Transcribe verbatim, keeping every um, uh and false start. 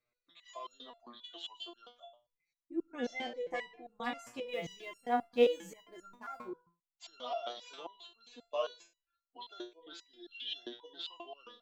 fazem a política socioambiental. E o projeto Itaipu Mais Que Energia será um case apresentado? Será, será um dos principais. O Itaipu Mais Que Energia começou agora, em